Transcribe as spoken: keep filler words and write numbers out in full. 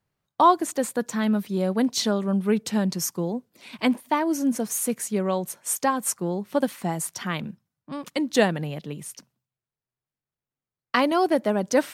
August is the time of year when children return to school and thousands of six-year-olds start school for the first time, in Germany at least. I know that there are different